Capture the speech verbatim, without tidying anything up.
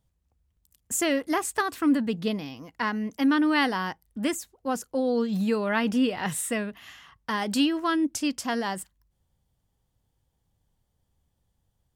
So let's start from the beginning. Um, Emanuela, this was all your idea. So uh, do you want to tell us